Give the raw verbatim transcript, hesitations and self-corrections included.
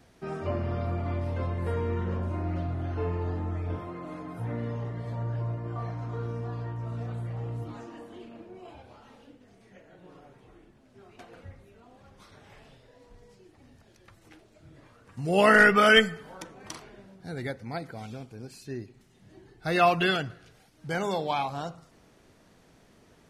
Morning, everybody. Yeah, they got the mic on, don't they? Let's see. How y'all doing? Been a little while, huh?